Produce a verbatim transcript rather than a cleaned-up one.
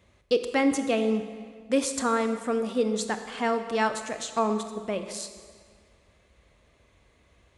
It bent again, this time from the hinge that held the outstretched arms to the base.